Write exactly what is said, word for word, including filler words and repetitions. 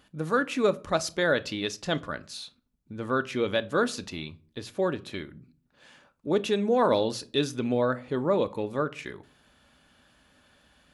The virtue of prosperity is temperance. The virtue of adversity is fortitude. Which in morals is the more heroical virtue?